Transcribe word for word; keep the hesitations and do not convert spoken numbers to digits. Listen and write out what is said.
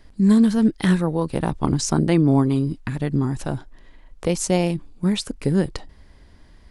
None of them ever will get up on a Sunday morning, added Martha. They say, where's the good?